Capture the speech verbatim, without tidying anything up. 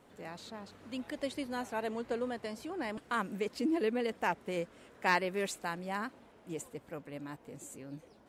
E așa. Din câte știți dumneavoastră, are multă lume tensiune? Am vecinele mele, tate, care vârsta mea este problema tensiunii.